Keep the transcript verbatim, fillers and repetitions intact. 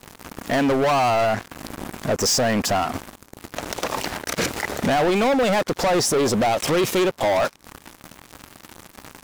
and the wire at the same time. Now we normally have to place these about three feet apart.